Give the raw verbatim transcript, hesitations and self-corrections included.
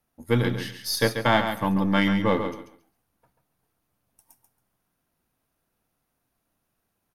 Village set back from the main road.